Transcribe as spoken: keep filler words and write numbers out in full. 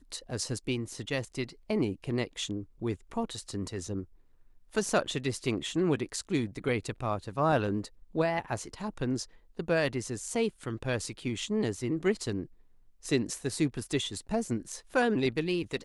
as has been suggested, any connection with Protestantism, for such a distinction would exclude the greater part of Ireland, where, as it happens, the bird is as safe from persecution as in Britain, since the superstitious peasants firmly believe that